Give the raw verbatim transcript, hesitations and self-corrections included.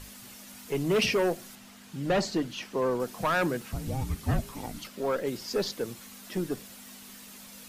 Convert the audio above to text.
initial message for a requirement for one of the GOCOMs for a system to the